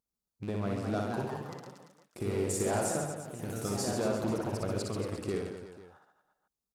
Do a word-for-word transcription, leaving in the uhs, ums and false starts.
de maíz blanco que se asa, entonces ya tú lo acompañas con lo que quieras.